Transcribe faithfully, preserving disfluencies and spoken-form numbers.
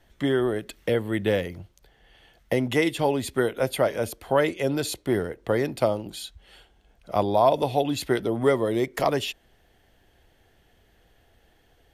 Spirit every day. Engage Holy Spirit. That's right. Let's pray in the Spirit. Pray in tongues. Allow the Holy Spirit, the river,